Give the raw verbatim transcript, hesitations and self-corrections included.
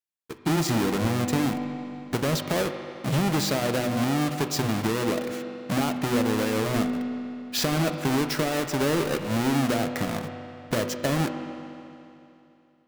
easier to maintain. The best part? You decide how Noom fits into your life, not the other way around. Sign up for your trial today at Noom dot com. That's N